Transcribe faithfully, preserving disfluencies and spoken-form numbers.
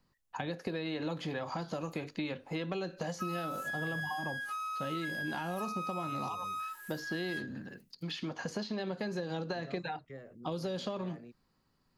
حاجات كده ايه لوكسجري او حتى راقيه كتير. هي بلد تحس ان هي اغلبها عرب، فايه على راسنا طبعا العرب، ايوه، بس ايه مش ما تحسهاش ان هي مكان زي الغردقه كده، هناك او زي مناطق شرم. يعني